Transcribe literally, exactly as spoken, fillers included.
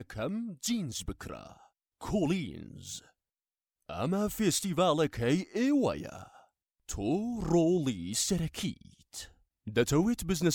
كم جينز بكرة كولينز أما فيستيفالكي إيوايا تو رولي سركيت دتويت بزنس